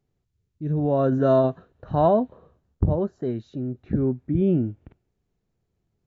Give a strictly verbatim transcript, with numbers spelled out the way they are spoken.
It was a thought processing to being.